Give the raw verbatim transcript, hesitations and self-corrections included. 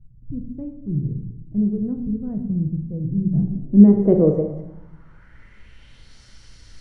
It's safe for you, and it would not be right for me to stay either. And that settles it.